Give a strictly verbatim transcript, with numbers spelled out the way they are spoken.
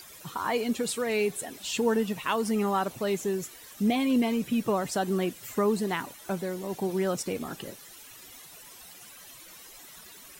high interest rates and the shortage of housing in a lot of places, many, many people are suddenly frozen out of their local real estate market.